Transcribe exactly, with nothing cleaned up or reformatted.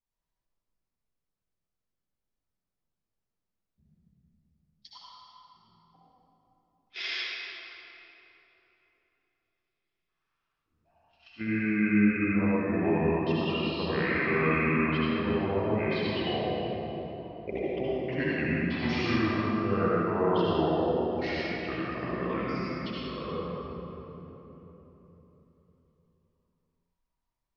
음, 뭐, 전자기기가 발전하고 있어서 어떻게 인풋을 하느냐에 따라서 혹시 문제가 달라질 수 있잖아요.